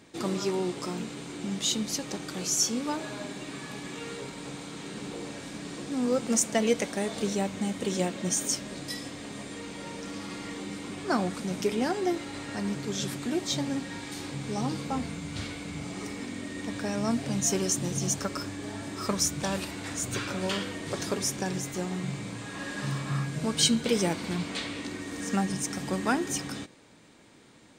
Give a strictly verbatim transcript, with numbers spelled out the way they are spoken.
елка. В общем, все так красиво. Ну вот на столе такая приятная приятность. На окна гирлянды, они тоже включены. Лампа. Такая лампа интересная здесь, как хрусталь, стекло под хрусталь сделано. В общем, приятно. Смотрите, какой бантик.